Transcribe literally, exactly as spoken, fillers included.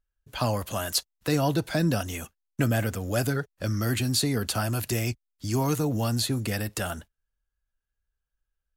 Power plants, they all depend on you. No matter the weather, emergency, or time of day, you're the ones who get it done.